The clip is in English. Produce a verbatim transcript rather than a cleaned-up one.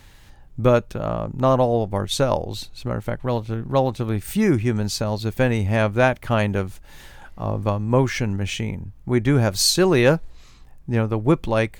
but uh, not all of our cells. As a matter of fact, relative, relatively few human cells, if any, have that kind of of a motion machine. We do have cilia, you know, the whip-like